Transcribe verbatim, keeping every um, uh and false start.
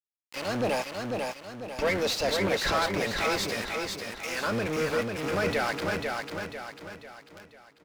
And I'm gonna, and I'm gonna, and I'm gonna bring this text, I'm gonna copy and paste it, paste it, and I'm gonna move it into my document, document, document, document, document.